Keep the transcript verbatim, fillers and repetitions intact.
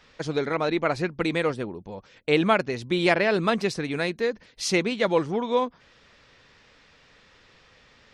caso del Real Madrid para ser primeros de grupo. El martes, Villarreal, Manchester United, Sevilla, Wolfsburgo.